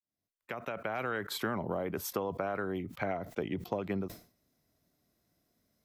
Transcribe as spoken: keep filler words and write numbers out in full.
got that battery external, right? It's still a battery pack that you plug into.